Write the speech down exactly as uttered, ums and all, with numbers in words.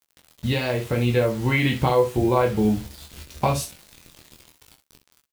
Yeah, if I need a really powerful light bulb, I'll